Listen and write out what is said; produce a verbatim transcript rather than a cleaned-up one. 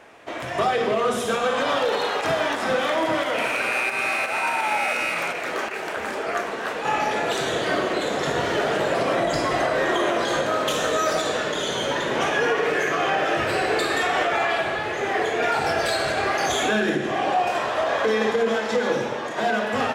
Right, Boris, shall we go? Turns it over. Ready. Be a good like you. And a pop.